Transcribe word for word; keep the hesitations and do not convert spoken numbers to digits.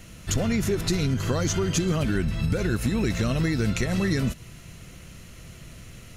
twenty fifteen Chrysler two hundred. Better fuel economy than Camry and